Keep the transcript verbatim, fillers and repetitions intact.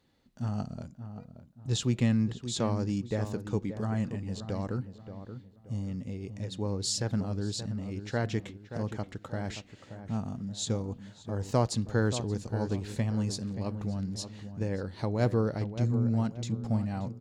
Uh, uh, this weekend saw the death of Kobe Bryant and his daughter, in a, as well as seven others in a tragic helicopter crash. Um, so our thoughts and prayers are with all the families and loved ones there. However, I do want to point out